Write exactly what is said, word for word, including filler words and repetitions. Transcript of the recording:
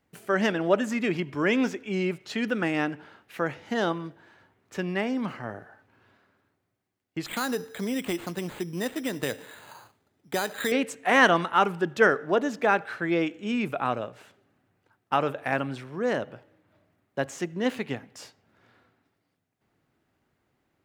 for him. And what does he do? He brings Eve to the man for him to name her. He's trying to communicate something significant there. God creates Adam out of the dirt. What does God create Eve out of? Out of Adam's rib. That's significant.